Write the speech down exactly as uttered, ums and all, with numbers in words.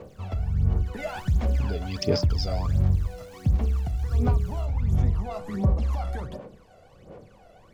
Да нет, я сказал.